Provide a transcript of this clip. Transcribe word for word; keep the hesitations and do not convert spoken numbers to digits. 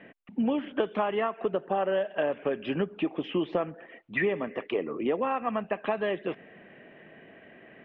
موږ د تریاکو د پاره په جنوب کې خصوصا دوه منطقې لرو. یو هغه منطقه ده چې